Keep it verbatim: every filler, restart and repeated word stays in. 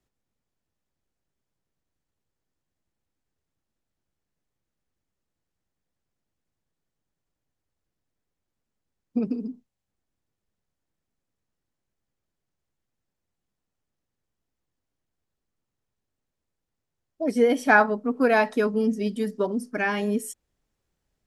Pode deixar, vou procurar aqui alguns vídeos bons para iniciar.